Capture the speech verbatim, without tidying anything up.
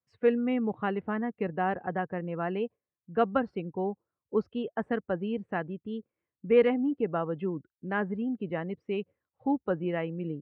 اس film میں مخالفانہ کردار ادا کرنے والے گبر سنگھ کو اس کی اثر پذیر سادیتی بے رحمی کے باوجود ناظرین کی جانب سے خوب پذیرائی ملی۔